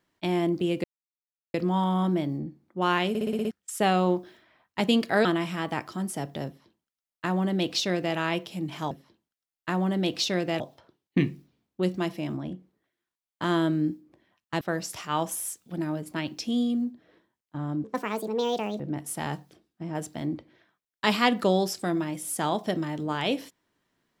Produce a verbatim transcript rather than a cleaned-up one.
and be a good, good mom and wife. So I think early on I had that concept of, I want to make sure that I can help. I want to make sure that I help hmm. with my family. Um, I first house when I was nineteen. Um, before I was even married or even met Seth, my husband. I had goals for myself and my life.